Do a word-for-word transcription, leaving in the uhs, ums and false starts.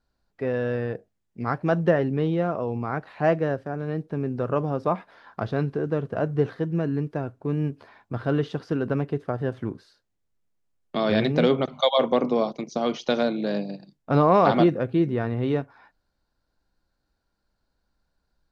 آه، معاك مادة علمية او معاك حاجة فعلا انت متدربها صح، عشان تقدر تأدي الخدمة اللي انت هتكون مخلي الشخص اللي قدامك يدفع فيها فلوس. اه يعني انت لو فاهمني؟ ابنك كبر برضه هتنصحه يشتغل آه، انا اه عمل. اكيد اكيد يعني هي